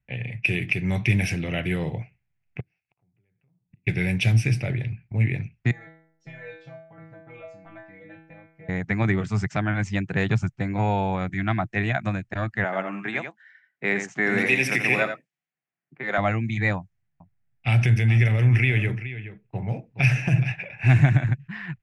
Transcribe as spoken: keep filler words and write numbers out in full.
eh, que, que no tienes el horario, que te den chance, está bien, muy bien. Sí, sí, de hecho, por ejemplo, la semana que viene tengo que, tengo diversos exámenes y entre ellos tengo de una materia donde tengo que grabar un reel, este, ¿Dónde de, tienes que creo que voy a qué? que grabar un video. Ah, te entendí grabar un río yo. ¿Cómo?